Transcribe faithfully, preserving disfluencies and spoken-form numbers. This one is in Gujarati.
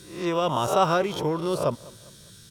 એવા માંસાહારી છોડનો સમ